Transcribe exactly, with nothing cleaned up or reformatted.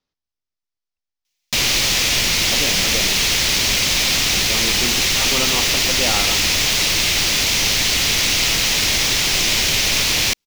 Va bene, va bene. Intanto continuiamo la nostra gara.